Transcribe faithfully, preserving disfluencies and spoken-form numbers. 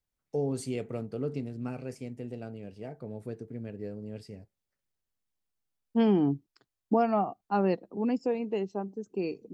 O si de pronto lo tienes más reciente el de la universidad, ¿cómo fue tu primer día de universidad? Hmm. Bueno, a ver, una historia interesante es que